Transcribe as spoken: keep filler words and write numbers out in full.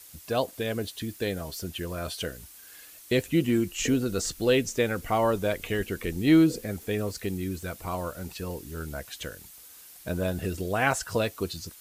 dealt damage to Thanos since your last turn. If you do, choose a displayed standard power that character can use, and Thanos can use that power until your next turn. And then his last click, which is